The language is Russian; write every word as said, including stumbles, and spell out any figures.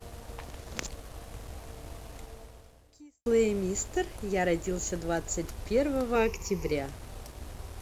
кислое мистер я родился двадцать первого октября